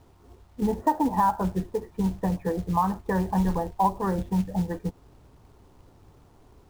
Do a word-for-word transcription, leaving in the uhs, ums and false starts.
In the second half of the sixteenth century, the monastery underwent alterations and reconstruction.